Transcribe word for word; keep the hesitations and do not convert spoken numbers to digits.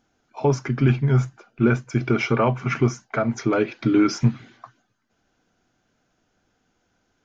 Ausgeglichen ist, lässt sich der Schraubverschluss ganz leicht lösen.